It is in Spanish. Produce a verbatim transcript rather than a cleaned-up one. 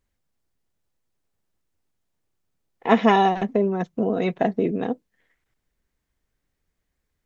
Ajá, hacen más como énfasis, ¿no?